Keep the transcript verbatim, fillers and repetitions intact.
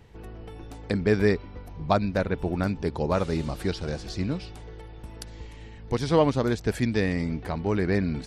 en vez de banda repugnante, cobarde y mafiosa de asesinos? Pues eso vamos a ver este fin de en Cambole Ben.